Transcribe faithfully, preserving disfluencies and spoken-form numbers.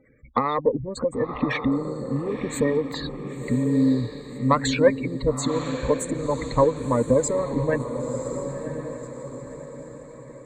Aber ich muss ganz ehrlich gestehen, mir gefällt die Max Schreck-Imitation trotzdem noch tausendmal besser. Ich meine,